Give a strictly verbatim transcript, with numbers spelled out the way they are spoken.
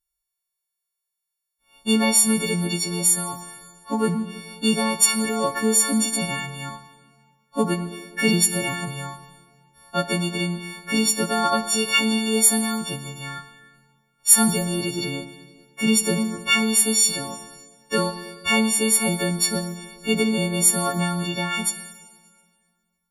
이 말씀을 들은 무리 중에서 혹은 이가 참으로 그 선지자라 하며 혹은 그리스도라 하며 어떤 이들은 그리스도가 어찌 갈릴리에서 나오겠느냐. 성경에 이르기를 그리스도는 다윗의 씨로 또 다윗이 살던 촌 베들레헴에서 나오리라 하지.